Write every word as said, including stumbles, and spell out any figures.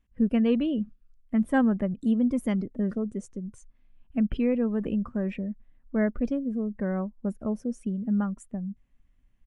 Who can they be? And some of them even descended a little distance, and peered over the enclosure, where a pretty little girl was also seen amongst them.